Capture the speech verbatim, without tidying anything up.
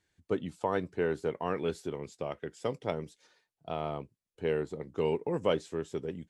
but you find pairs that aren't listed on StockX, sometimes um, pairs on GOAT or vice versa that you